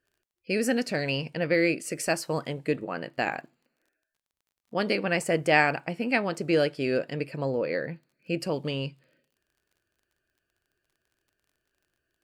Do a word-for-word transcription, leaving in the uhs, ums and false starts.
He was an attorney, and a very successful and good one at that. One day when I said, "Dad, I think I want to be like you and become a lawyer," he told me,